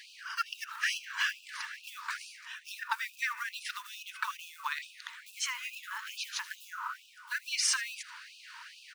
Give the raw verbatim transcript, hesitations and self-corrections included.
I mean, we're ready for the Word of God anyway. Is there any more that you have? Let me say...